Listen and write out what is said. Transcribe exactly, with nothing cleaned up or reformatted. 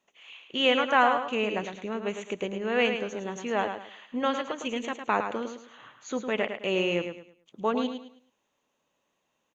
Y he notado que las últimas veces que he tenido eventos en la ciudad, no se consiguen zapatos súper eh, bonitos